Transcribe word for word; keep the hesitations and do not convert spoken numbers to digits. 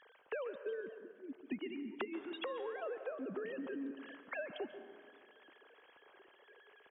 Beginning days of sorrow, I found the Brandon.